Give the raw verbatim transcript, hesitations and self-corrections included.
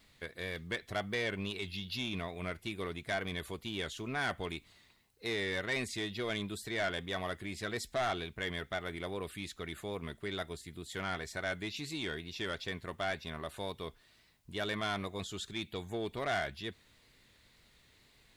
eh, tra Berni e Gigino, un articolo di Carmine Fotia su Napoli. Eh, Renzi e i giovani industriali, abbiamo la crisi alle spalle, il Premier parla di lavoro, fisco, riforme, quella costituzionale sarà decisiva, vi diceva a centropagina la foto di Alemanno con su scritto voto Raggi.